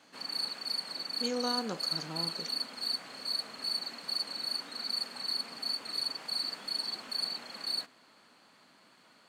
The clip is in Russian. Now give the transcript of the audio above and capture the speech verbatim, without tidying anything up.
милана корабль.